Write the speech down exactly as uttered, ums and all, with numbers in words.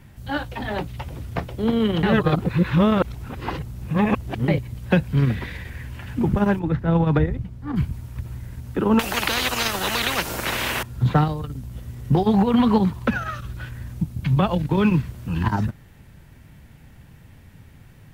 Gupahan mo kastawa ba yun? Pero anong kung tayo nga, wamoy liwas? Saon, buugon mo ko. Baogon?